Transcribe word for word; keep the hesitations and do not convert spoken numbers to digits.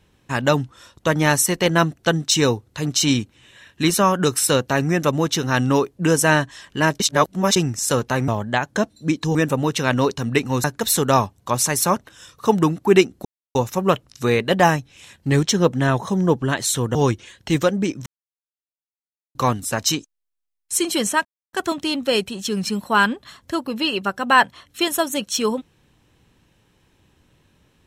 Hà Đông, tòa nhà C T năm Tân Triều, Thanh Trì. Lý do được Sở Tài nguyên và Môi trường Hà Nội đưa ra là trong quá trình Sở Tài nguyên đã cấp bị Thu nguyên và Môi trường Hà Nội thẩm định hồ sơ cấp sổ đỏ có sai sót, không đúng quy định của pháp luật về đất đai. Nếu trường hợp nào không nộp lại sổ đỏ hồi thì vẫn bị còn giá trị. Xin chuyển sang các thông tin về thị trường chứng khoán. Thưa quý vị và các bạn, phiên giao dịch chiều hôm